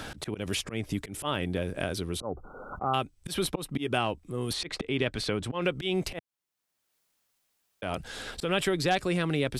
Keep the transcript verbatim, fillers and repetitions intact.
to whatever strength you can find as, as a result. Uh, this was supposed to be about oh, six to eight episodes. Wound up being ten. Out. So I'm not sure exactly how many episodes